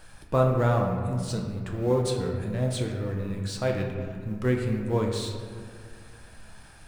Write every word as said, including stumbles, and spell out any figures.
spun round instantly towards her and answered her in an excited and breaking voice.